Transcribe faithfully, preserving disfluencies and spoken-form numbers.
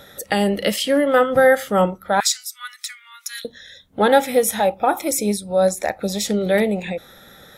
And if you remember from Krashen's monitor model, one of his hypotheses was the acquisition learning hypothesis.